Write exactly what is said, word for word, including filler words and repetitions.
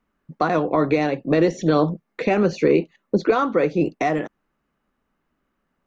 bioorganic medicinal chemistry was groundbreaking at an